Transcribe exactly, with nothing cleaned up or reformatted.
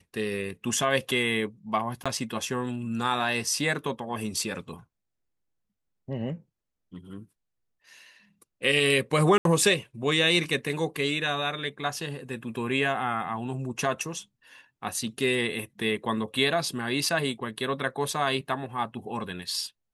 Te- tú sabes que bajo esta situación nada es cierto, todo es incierto. Ujú. Ujú. Eh, pues bueno, José, voy a ir, que tengo que ir a darle clases de tutoría a, a unos muchachos. Así que este, cuando quieras, me avisas y cualquier otra cosa, ahí estamos a tus órdenes.